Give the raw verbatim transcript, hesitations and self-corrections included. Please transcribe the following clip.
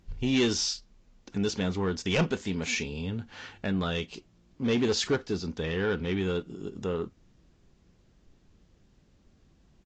he is, in this man's words, the empathy machine, and like maybe the script isn't there, and maybe the the